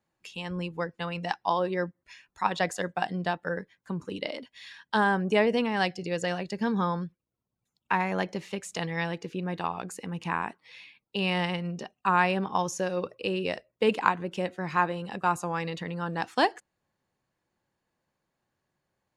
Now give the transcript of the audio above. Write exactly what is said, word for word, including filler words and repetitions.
can leave work knowing that all your projects are buttoned up or completed. Um, the other thing I like to do is I like to come home. I like to fix dinner. I like to feed my dogs and my cat. And I am also a big advocate for having a glass of wine and turning on Netflix.